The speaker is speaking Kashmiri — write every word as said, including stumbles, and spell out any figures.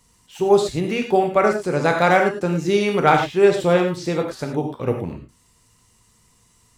سُہ اوس ہیٚنٛدی قوم پرست رضاکارانہٕ تنظیٖم راشٹریہ سویم سیوک سنگھُک رُکُن۔